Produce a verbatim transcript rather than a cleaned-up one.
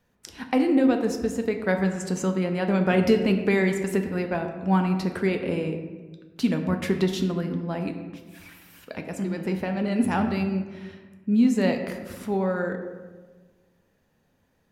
I didn't know about the specific references to Sylvia and the other one, but I did think very specifically about wanting to create a, you know, more traditionally light, I guess we would say feminine sounding music for